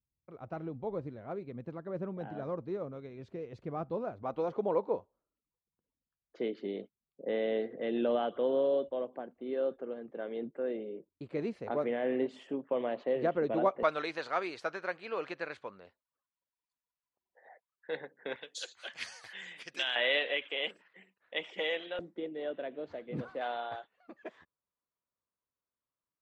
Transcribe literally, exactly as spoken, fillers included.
atarle un poco, decirle, Gaby, que metes la cabeza en un ventilador, tío, ¿no? Que es que es que va a todas, va a todas como loco. Sí, sí. Eh, él lo da todo, todos los partidos, todos los entrenamientos y... ¿Y qué dice? Al ¿Cuándo? Final es su forma de ser. Ya, pero tú cuando le dices, Gaby, estate tranquilo, ¿él qué te responde? Nah, es, es que es que él no entiende otra cosa que no sea